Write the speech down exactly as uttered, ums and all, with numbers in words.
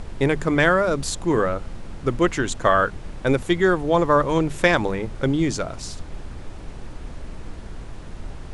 In a camera obscura, the butcher's cart, and the figure of one of our own family amuse us.